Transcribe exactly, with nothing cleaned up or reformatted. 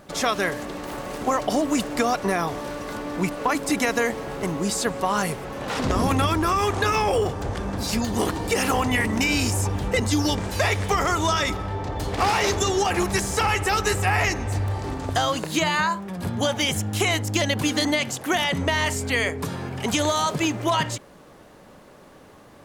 Each other. We're all we've got now. We fight together and we survive. No, no, no, no! You will get on your knees and you will beg for her life! I am the one who decides how this ends! Oh, yeah? Well, this kid's gonna be the next Grand Master, and you'll all be watching.